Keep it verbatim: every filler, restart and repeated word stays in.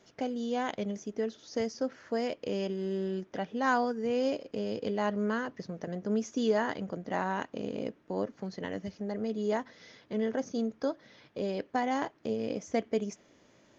Fiscalía en el sitio del suceso fue el traslado de eh, el arma presuntamente homicida encontrada eh, por funcionarios de Gendarmería en el recinto eh, para eh, ser periciada